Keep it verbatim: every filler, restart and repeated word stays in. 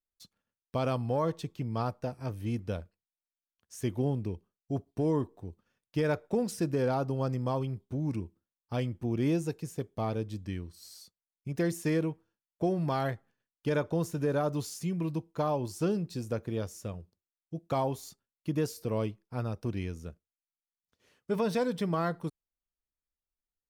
para a morte que mata a vida. Segundo, o porco, que era considerado um animal impuro, a impureza que separa de Deus. Em terceiro, com o mar, que era considerado o símbolo do caos antes da criação, o caos que destrói a natureza. O Evangelho de Marcos